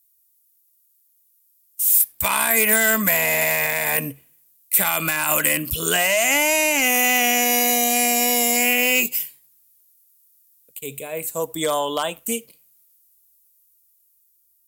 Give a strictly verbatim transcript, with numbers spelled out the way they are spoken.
Spider-Man, come out and play! Okay, guys, hope you all liked it.